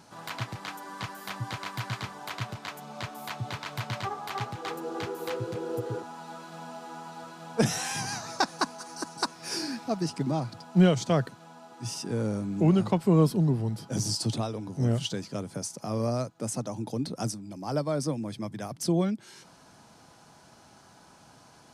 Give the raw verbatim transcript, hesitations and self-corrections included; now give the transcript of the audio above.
Habe ich gemacht. Ja, stark. Ich, ähm, Ohne Kopfhörer ist ungewohnt. Es ist total ungewohnt, ja. Stelle ich gerade fest. Aber das hat auch einen Grund. Also normalerweise, um euch mal wieder abzuholen,